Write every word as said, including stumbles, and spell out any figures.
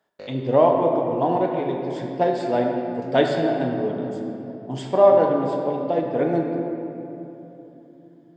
en dra ook 'n belangrike elektrisiteitslyn vir duisende inwoners. Ons vra dat die munisipaliteit dringend